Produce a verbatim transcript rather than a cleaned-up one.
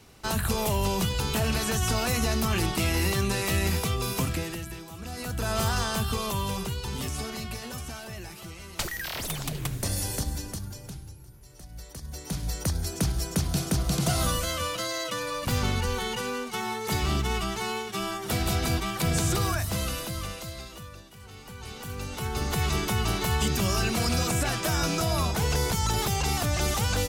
Tal vez eso ella no lo entiende, porque desde Wambra yo trabajo, y eso bien que lo sabe la Sube. Y todo el mundo saltando.